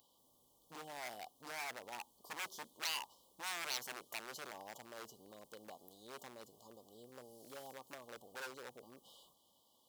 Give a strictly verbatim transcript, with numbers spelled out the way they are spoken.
แย่แย่แบบว่าเขาไม่คิดว่านี่เราสนิทกันไม่ใช่หรอทำไมถึงมาเป็นแบบนี้ทำไมถึงทำแบบนี้มันแย่มากๆเลยผมก็เลยรู้สึกว่าผม